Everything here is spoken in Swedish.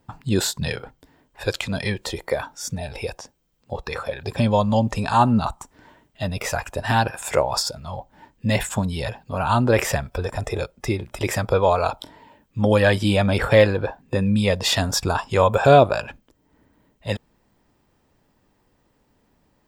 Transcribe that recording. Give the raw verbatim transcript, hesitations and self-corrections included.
just nu för att kunna uttrycka snällhet mot dig själv. Det kan ju vara någonting annat än exakt den här frasen, och Neffon ger några andra exempel. Det kan till, till, till exempel vara: må jag ge mig själv den medkänsla jag behöver. Eller,